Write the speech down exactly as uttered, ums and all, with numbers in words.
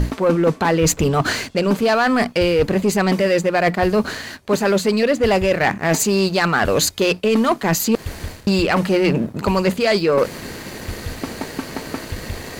pueblo palestino. Denunciaban eh, precisamente desde Baracaldo pues a los señores de la guerra, así llamados, que en ocasión, y aunque, como decía yo,